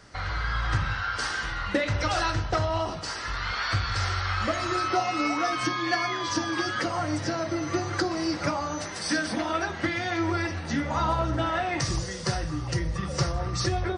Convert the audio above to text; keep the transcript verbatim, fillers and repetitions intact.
เด็กกำลังโตไม่รู้โดนอะไรทั้งนั้นฉันก็ขอให้เธอเป็นเพื่อนคุยก่อน Just wanna be with you all night ไม่ได้มีคืนที่สองฉัน